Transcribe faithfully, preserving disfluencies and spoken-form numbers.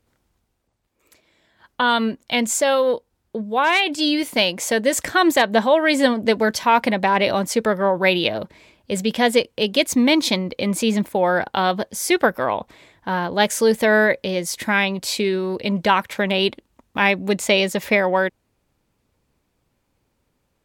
Um, and so why do you think, so this comes up, the whole reason that we're talking about it on Supergirl Radio is because it, it gets mentioned in season four of Supergirl. Uh, Lex Luthor is trying to indoctrinate, I would say is a fair word,